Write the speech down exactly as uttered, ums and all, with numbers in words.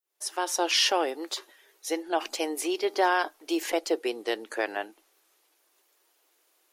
Das Wasser schäumt, sind noch Tenside da, die Fette binden können.